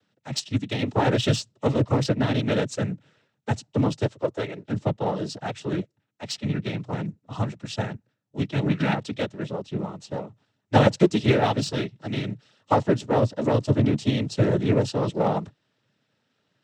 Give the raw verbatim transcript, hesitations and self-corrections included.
execute the game plan. It's just over the course of ninety minutes, and that's the most difficult thing in, in football is actually executing your game plan one hundred percent week in, week out to get the results you want. So, no, that's good to hear, obviously. I mean, Hartford's a relatively new team to the U S L as well.